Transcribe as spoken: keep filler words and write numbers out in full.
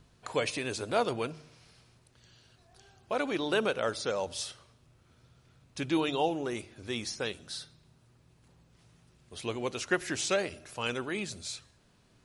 Question is another one. Why do we limit ourselves to doing only these things? Let's look at what the Scripture's saying, find the reasons.